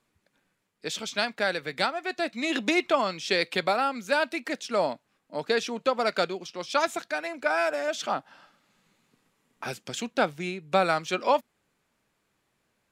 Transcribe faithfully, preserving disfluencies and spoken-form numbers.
יש לך שניים כאלה, וגם הבאת את ניר ביטון, שכבלם זה הטיקט שלו, אוקיי? שהוא טוב על הכדור, שלושה שחקנים כאלה יש לך. אז פשוט תביא בלם של אופ.